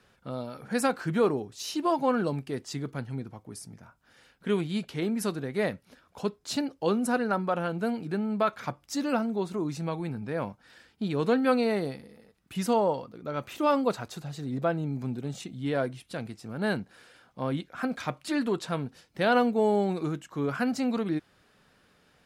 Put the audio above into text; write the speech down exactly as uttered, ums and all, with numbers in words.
어, 회사 급여로 십억 원을 넘게 지급한 혐의도 받고 있습니다. 그리고 이 개인 비서들에게 거친 언사를 남발하는 등 이른바 갑질을 한 것으로 의심하고 있는데요. 이 여덟 명의 비서가 필요한 것 자체도 사실 일반인 분들은 쉬, 이해하기 쉽지 않겠지만은 어, 이, 한 갑질도 참 대한항공 그 한진그룹